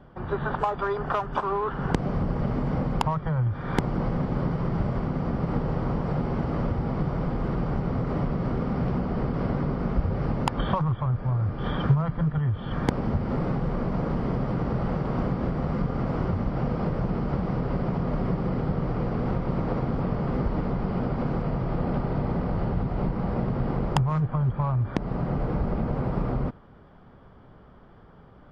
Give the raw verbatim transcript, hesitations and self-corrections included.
This is my dream come true. Okay. Satisfied flights. Mac increase. one point five.